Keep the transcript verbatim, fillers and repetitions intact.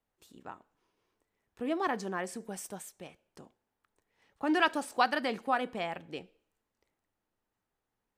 attiva. Proviamo a ragionare su questo aspetto. Quando la tua squadra del cuore perde,